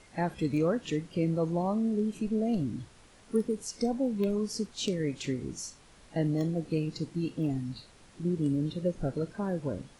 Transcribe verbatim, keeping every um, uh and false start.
After the orchard came the long leafy lane, with its double rows of cherry trees, and then the gate at the end, leading into the public highway.